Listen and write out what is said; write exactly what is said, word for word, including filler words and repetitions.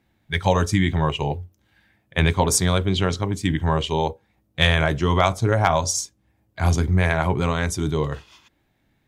They called our T V commercial, and they called a Senior Life Insurance Company T V commercial, and I drove out to their house, and I was like, man, I hope they don't answer the door.